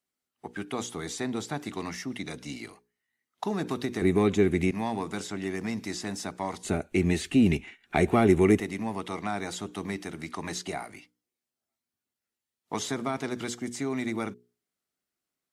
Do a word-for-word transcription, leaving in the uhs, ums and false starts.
O piuttosto, essendo stati conosciuti da Dio, come potete rivolgervi di nuovo verso gli elementi senza forza e meschini, ai quali volete di nuovo tornare a sottomettervi come schiavi? Osservate le prescrizioni riguardanti